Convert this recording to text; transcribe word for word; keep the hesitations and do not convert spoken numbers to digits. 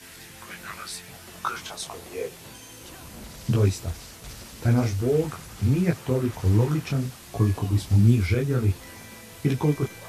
koji nalazimo u kršćanskom vjeru. Doista, taj naš Bog nije toliko logičan koliko bismo mi željeli ili koliko